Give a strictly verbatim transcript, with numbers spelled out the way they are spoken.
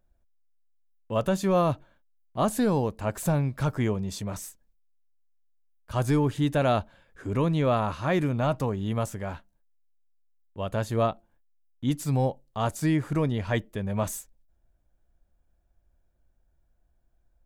私は汗をたくさんかくようにします。風邪をひいたら風呂には入るなと言いますが、私はいつも熱い風呂に入って寝ます。